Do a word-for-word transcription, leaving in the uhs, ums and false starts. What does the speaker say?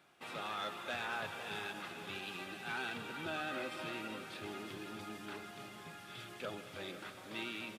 Are bad and mean and menacing too. Don't think me